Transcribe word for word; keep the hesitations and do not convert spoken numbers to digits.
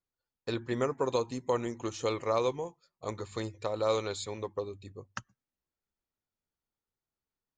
El primer prototipo no incluyó el Radomo, aunque fue instalado en el segundo prototipo.